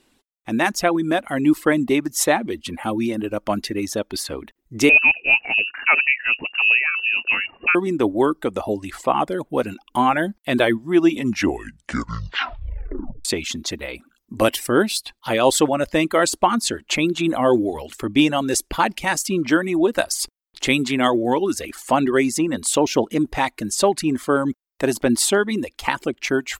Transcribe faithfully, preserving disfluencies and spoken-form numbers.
And that's how we met our new friend David Savage and how we ended up on today's episode. David, serving the work of the Holy Father, what an honor, and I really enjoyed getting conversation today. But first, I also want to thank our sponsor, Changing Our World, for being on this podcasting journey with us. Changing Our World is a fundraising and social impact consulting firm that has been serving the Catholic Church